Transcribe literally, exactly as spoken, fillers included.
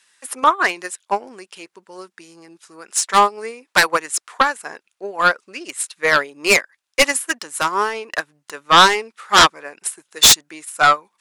His mind is only capable of being influenced strongly by what is present or at least very near. It is the design of divine providence that this should be so,